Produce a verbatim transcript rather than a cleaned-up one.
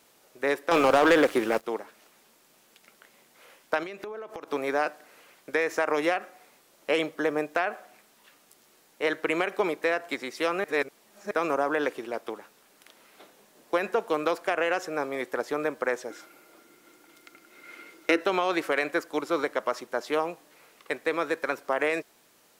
de esta honorable legislatura. También tuve la oportunidad de desarrollar e implementar el primer comité de adquisiciones de esta honorable legislatura. Cuento con dos carreras en administración de empresas. He tomado diferentes cursos de capacitación en temas de transparencia,